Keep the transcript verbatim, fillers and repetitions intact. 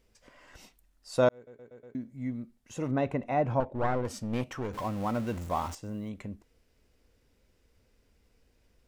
So you sort of make an ad hoc wireless network on one of the devices, and you can